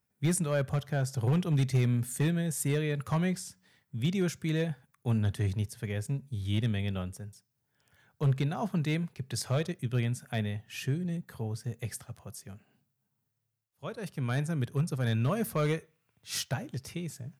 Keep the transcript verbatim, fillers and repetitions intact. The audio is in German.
Wir sind euer Podcast rund um die Themen Filme, Serien, Comics, Videospiele und natürlich nicht zu vergessen, jede Menge Nonsens. Und genau von dem gibt es heute übrigens eine schöne, große Extraportion. Freut euch gemeinsam mit uns auf eine neue Folge Steile These.